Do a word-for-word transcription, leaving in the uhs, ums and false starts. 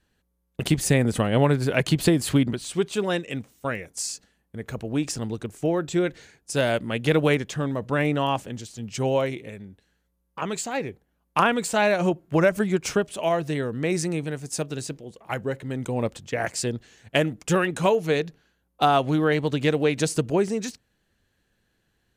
I keep saying this wrong. I wanted to, I keep saying Sweden, but Switzerland and France in a couple weeks, and I'm looking forward to it. It's uh, my getaway to turn my brain off and just enjoy, and I'm excited. I'm excited. I hope whatever your trips are, they are amazing, even if it's something as simple as I recommend going up to Jackson. And during COVID, uh, we were able to get away just the boys and just